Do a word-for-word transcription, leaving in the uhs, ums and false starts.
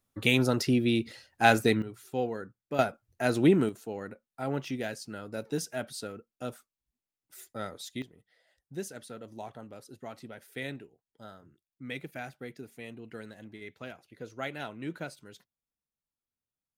games on T V as they move forward. But as we move forward, I want you guys to know that this episode of, uh, excuse me, this episode of Locked On Buffs is brought to you by FanDuel. Um, make a fast break to the FanDuel during the N B A playoffs, because right now, new customers